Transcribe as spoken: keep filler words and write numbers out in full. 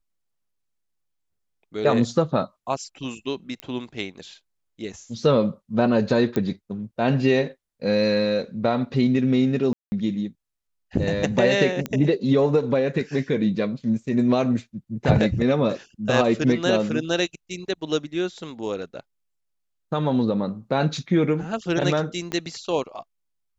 Ya Böyle Mustafa, az tuzlu bir tulum peynir. Yes. Mustafa ben acayip acıktım. Bence e, ben peynir meynir alayım geleyim. E, bayat ek bir de yolda bayat ekmek arayacağım. Şimdi senin varmış bir, bir tane ekmeğin ama E, daha ekmek Fırınlara lazım. fırınlara gittiğinde bulabiliyorsun bu arada. Tamam o zaman. Ben çıkıyorum. Ha, fırına Hemen gittiğinde bir sor.